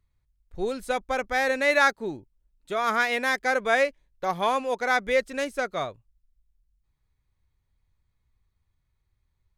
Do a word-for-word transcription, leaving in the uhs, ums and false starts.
फूलसभ पर पैर नहि राखू! जँ अहाँ एना करबै तऽ हम ओकरा बेच नहि सकब!